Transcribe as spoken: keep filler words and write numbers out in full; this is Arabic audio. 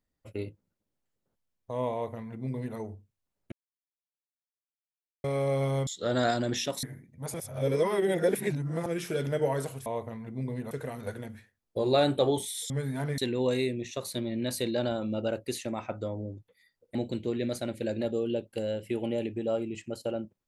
ايه. اه اه كان ألبوم جميل قوي. بص، انا انا مش شخص. مثلا انا لو انا جالي فكره ما ماليش في الاجنبي وعايز اخد اه كان ألبوم جميل على فكره عن الاجنبي. والله انت بص، يعني اللي هو ايه، مش شخص من الناس اللي انا ما بركزش مع حد عموما. ممكن تقول لي مثلا في الاجنبي، اقول لك آه، في اغنيه لبيل ايليش مثلا.